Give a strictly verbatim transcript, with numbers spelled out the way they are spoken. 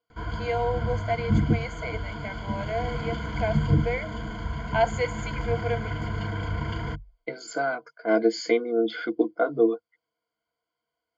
que eu gostaria de conhecer, né? Que agora ia ficar super acessível para mim. Exato, cara, sem nenhum dificultador.